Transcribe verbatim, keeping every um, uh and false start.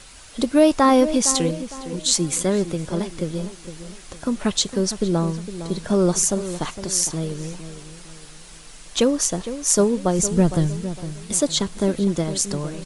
The great eye of history, which sees everything collectively, the Comprachicos belong to the colossal fact of slavery. Joseph, sold by his brethren, is a chapter in their story.